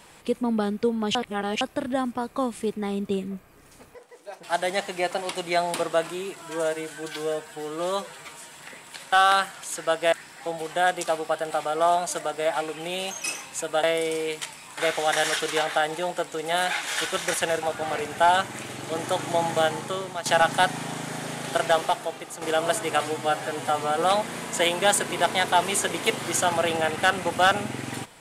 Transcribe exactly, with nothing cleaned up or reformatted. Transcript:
membantu masyarakat terdampak covid sembilan belas. Adanya kegiatan U T U D yang berbagi dua ribu dua puluh, kita sebagai pemuda di Kabupaten Tabalong, sebagai alumni, sebagai pewadah U T U D yang Tanjung tentunya ikut bersinergi sama pemerintah untuk membantu masyarakat terdampak covid sembilan belas di Kabupaten Tabalong, sehingga setidaknya kami sedikit bisa meringankan beban